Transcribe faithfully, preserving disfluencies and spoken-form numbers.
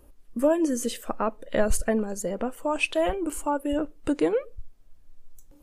Wollen Sie sich vorab erst einmal selber vorstellen, bevor wir beginnen?